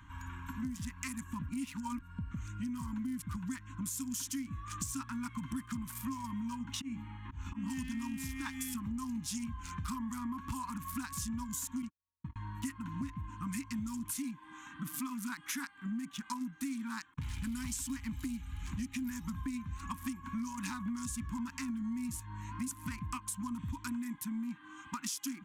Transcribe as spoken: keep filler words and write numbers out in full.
Lose your head if I'm equal. You know I move correct, I'm so street. Something like a brick on the floor, I'm low key. I'm holding on stacks, I'm known G. Come round my part of the flats, you know squeak. Get the whip, I'm hitting O T. The flow's like crack and make you O D like. And I ain't sweating beat, you can never be. I think Lord have mercy upon my enemies. These fake ups wanna put an end to me, but it's straight